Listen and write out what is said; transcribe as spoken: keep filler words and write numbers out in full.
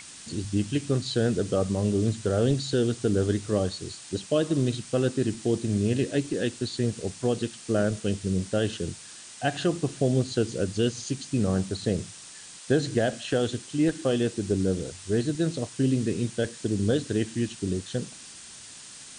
is deeply concerned about Mangaung's growing service delivery crisis, despite the municipality reporting nearly eighty-eight percent of projects planned for implementation. Actual performance sits at just sixty-nine percent. This gap shows a clear failure to deliver. Residents are feeling the impact through missed refuge collection,